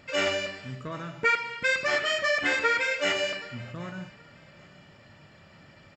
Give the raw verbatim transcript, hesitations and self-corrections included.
ancora, ancora,